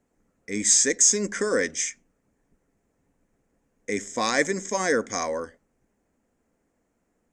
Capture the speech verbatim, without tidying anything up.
a six in courage, a five in firepower,